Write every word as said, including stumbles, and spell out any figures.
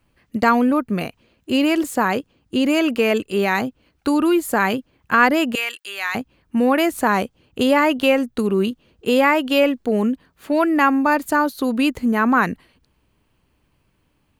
download ᱢᱮ ᱤᱨᱟᱹᱞ ᱥᱟᱭ ᱤᱨᱟᱹᱞ ᱜᱮᱞ ᱮᱭᱟᱭ, ᱛᱩᱨᱩᱭ ᱥᱟᱭ ᱟᱨᱮ ᱜᱮᱞ ᱮᱭᱟᱭ, ᱢᱚᱬᱮ ᱥᱟᱭ ᱮᱭᱟᱭᱜᱮᱞ ᱛᱩᱨᱩᱭ, ᱮᱭᱟᱭᱜᱮᱞ ᱯᱩᱱ ᱯᱷᱚᱱ ᱱᱚᱢᱵᱚᱨ ᱥᱟᱣ ᱥᱩᱵᱤᱫᱷ ᱧᱟᱢᱟᱱ